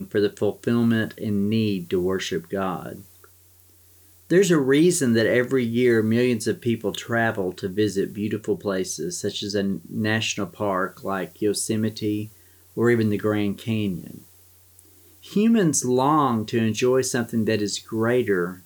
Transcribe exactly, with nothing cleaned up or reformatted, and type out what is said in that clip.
for the fulfillment and need to worship God. There's a reason that every year millions of people travel to visit beautiful places such as a national park like Yosemite or even the Grand Canyon. Humans long to enjoy something that is greater